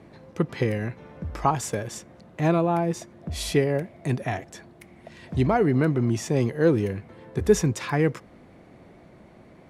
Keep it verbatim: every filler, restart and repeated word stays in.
prepare, process, analyze, share, and act. You might remember me saying earlier that this entire